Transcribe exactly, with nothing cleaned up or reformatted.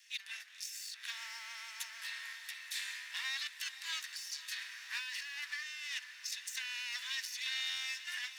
in the sky. All of the books I have read since I was young.